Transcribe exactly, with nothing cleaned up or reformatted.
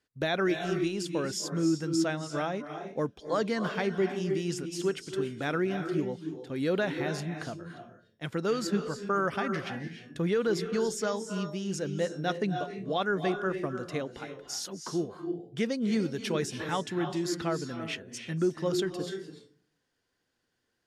Battery E Vs for a smooth and silent ride, or plug-in hybrid E Vs that switch between battery and fuel, Toyota has you covered. And for those who prefer hydrogen, Toyota's fuel cell E Vs emit nothing but water vapor from the tailpipe. It's so cool, giving you the choice in how to reduce carbon emissions and move closer to